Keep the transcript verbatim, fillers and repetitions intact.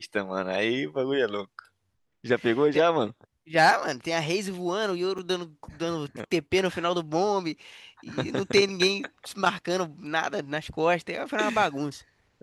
mano. Aí o bagulho é louco. Já pegou já, mano? Já, mano, tem a Raze voando, o Yoru dando, dando T P no final do bombe, e não tem ninguém marcando nada nas costas, aí foi uma bagunça.